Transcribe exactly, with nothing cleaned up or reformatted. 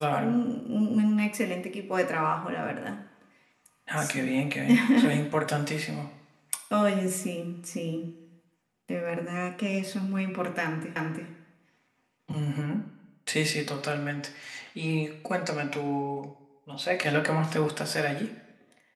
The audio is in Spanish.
Claro. Un, un, un excelente equipo de trabajo, la verdad. Ah, sí. Qué bien, qué bien. Eso es importantísimo. Oye, sí, sí. De verdad que eso es muy importante. Uh-huh. Sí, sí, totalmente. Y cuéntame tú, no sé, ¿qué es lo que más te gusta hacer allí?